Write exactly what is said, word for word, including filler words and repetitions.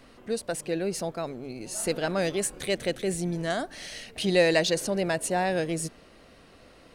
Plus parce que là, ils sont comme, c'est vraiment un risque très, très, très imminent. Puis le, la gestion des matières résiduelles.